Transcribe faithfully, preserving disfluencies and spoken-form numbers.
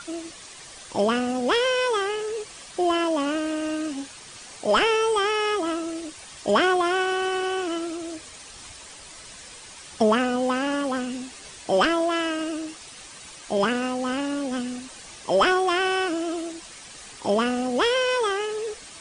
La la la, la la, la la la, la la, la la la, la la, la la la, la la, la la.